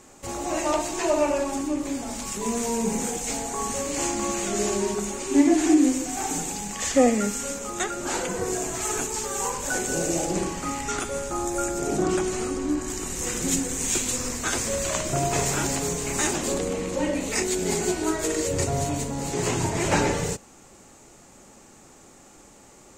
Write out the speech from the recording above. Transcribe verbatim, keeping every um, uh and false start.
Şöyle.